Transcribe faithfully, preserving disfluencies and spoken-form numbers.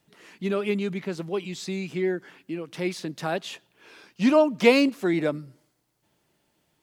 you know, in you because of what you see, hear, you know, taste and touch. You don't gain freedom